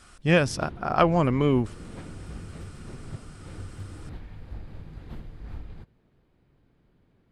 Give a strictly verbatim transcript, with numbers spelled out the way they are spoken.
Yes, I, I want to move.